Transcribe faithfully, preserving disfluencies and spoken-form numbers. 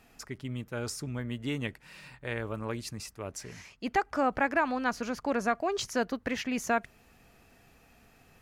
с какими-то суммами денег э, в аналогичной ситуации. Итак, программа у нас уже скоро закончится. Тут пришли сообщения.